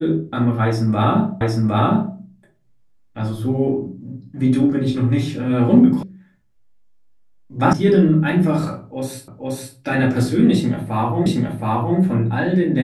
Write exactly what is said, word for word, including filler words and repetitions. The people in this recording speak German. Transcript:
am Reisen war, Reisen war. Also so wie du bin ich noch nicht äh, rumgekommen. Was dir denn einfach aus, aus deiner persönlichen Erfahrung, Erfahrung von all den